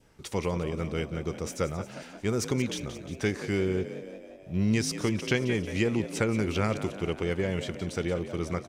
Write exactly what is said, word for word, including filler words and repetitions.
tworzone jeden do jednego ta scena. I ona jest komiczna. I tych nieskończenie wielu celnych żartów, które pojawiają się w tym serialu, które